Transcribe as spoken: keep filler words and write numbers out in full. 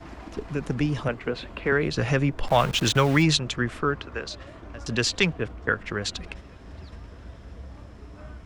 that the bee huntress carries a heavy paunch. There's no reason to refer to this as a distinctive characteristic.